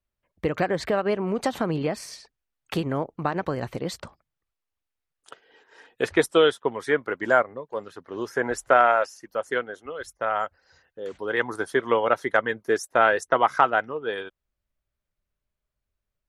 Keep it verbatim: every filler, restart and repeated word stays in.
Pero claro, es que va a haber muchas familias que no van a poder hacer esto. Es que esto es como siempre, Pilar, ¿no? Cuando se producen estas situaciones, ¿no? Esta, eh, podríamos decirlo gráficamente, esta, esta bajada, ¿no? De